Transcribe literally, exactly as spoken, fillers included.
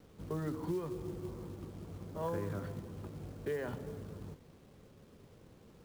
Kaya. Yeah.